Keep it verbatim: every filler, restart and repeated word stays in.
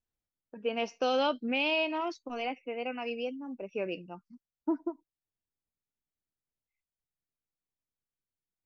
Lo tienes todo menos poder acceder a una vivienda a un precio digno.